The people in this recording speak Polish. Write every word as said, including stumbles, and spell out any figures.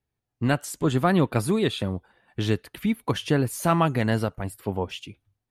Nadspodziewanie okazuje się, że tkwi w Kościele sama geneza państwowości